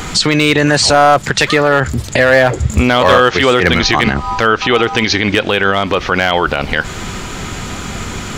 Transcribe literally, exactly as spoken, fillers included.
we need in this uh, particular area? No, there are a few other things you can. Now. There are a few other things you can get later on, but for now we're done here.